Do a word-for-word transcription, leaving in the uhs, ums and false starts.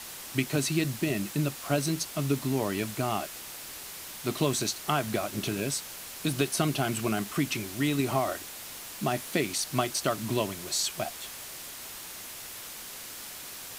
because he had been in the presence of the glory of God. The closest I've gotten to this is that sometimes when I'm preaching really hard, my face might start glowing with sweat.